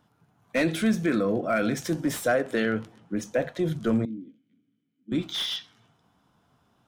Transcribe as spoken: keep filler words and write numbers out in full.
Entries below are listed beside their respective domain name, which